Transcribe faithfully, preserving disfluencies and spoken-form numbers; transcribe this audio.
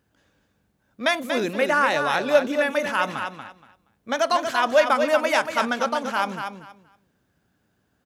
แม่งฝืนไม่ได้วะเรื่องที่แม่งไม่ทำมันก็ต้องทำเว้ยบางเรื่องไม่อยากทำมันก็ต้องทำ